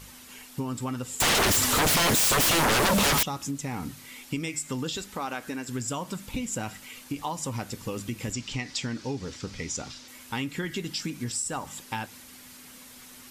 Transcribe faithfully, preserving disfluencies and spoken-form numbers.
who owns one of the f- shops in town. He makes delicious product, and as a result of Pesach, he also had to close because he can't turn over for Pesach. I encourage you to treat yourself at